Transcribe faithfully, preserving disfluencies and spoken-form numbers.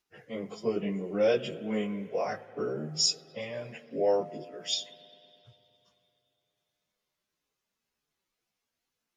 including red-winged blackbirds and warblers.